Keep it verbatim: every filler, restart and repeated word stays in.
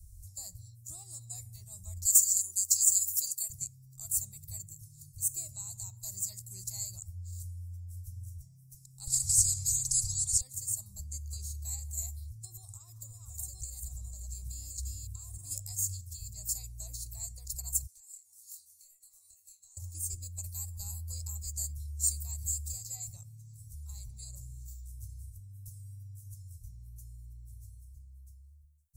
कर roll number, date of birth जैसी जरूरी चीजें फिल कर दे और सबमिट कर दे। इसके बाद आपका रिजल्ट खुल जाएगा। अगर किसी अभ्यर्थी को रिजल्ट से संबंधित कोई शिकायत है तो वो आठ नवंबर से तेरह नवंबर के बीच आर बी एस ई की वेबसाइट पर शिकायत दर्ज करा सकता है। तेरह नवंबर के बाद किसी भी प्रकार का कोई आवेदन स्वीकार नहीं किया जाएगा। Ion bureau.